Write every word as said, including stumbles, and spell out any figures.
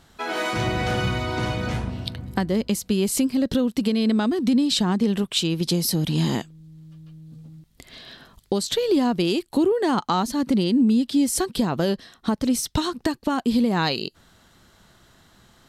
අද S B S Sinhala ප්‍රවෘත්ති ගෙනෙන මම දිනේෂ් ආදිල් රුක්ෂී විජේසූරිය. ඔස්ට්‍රේලියාවේ කොරෝනා ආසාදනයෙන් මියගිය සංඛ්‍යාව හතළිස් පහක් දක්වා ඉහළ යයි.